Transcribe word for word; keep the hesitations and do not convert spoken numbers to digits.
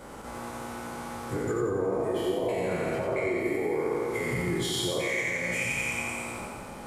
The girl is walking on a parquet floor in the slush.